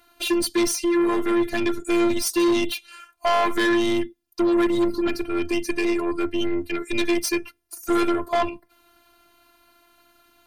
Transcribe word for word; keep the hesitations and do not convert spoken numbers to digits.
Space Hero, very kind of early stage, are very already implemented on a day-to-day, or they're being, you know, innovated further upon.